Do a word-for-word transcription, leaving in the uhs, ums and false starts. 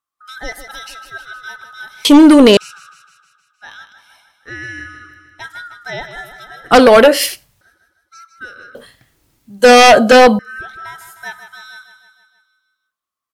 Hindu name. A lot of the the